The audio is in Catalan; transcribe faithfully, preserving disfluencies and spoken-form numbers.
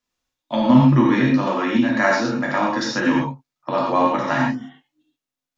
El nom prové de la veïna casa de Cal Castelló, a la qual pertany.